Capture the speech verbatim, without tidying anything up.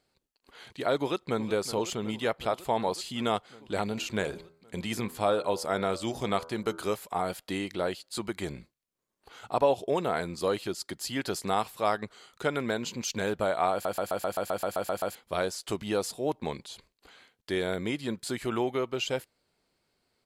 Die Algorithmen der Social-Media-Plattform aus China lernen schnell. In diesem Fall aus einer Suche nach dem Begriff AfD gleich zu Beginn. Aber auch ohne ein solches gezieltes Nachfragen können Menschen schnell bei AfD, weiß Tobias Rothmund. Der Medienpsychologe beschäftigt